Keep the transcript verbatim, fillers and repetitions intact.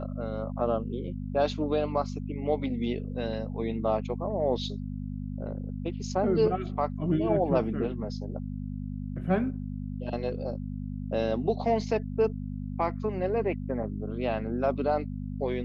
e, aran iyi. Gerçi bu benim bahsettiğim mobil bir e, oyun daha çok ama olsun. E, peki Tabii sence ben farklı ne oyunları çok olabilir severim. mesela? Efendim? Yani e, e, bu konsepte farklı neler eklenebilir? Yani labirent oyun